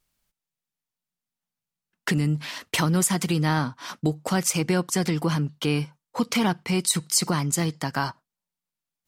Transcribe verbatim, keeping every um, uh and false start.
그는 변호사들이나 목화 재배업자들과 함께 호텔 앞에 죽치고 앉아있다가